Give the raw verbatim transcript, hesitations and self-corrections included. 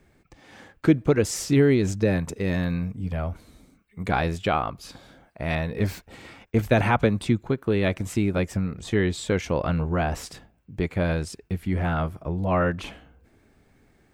could put a serious dent in, you know, guys' jobs. And if if that happened too quickly, I can see like some serious social unrest, because if you have a large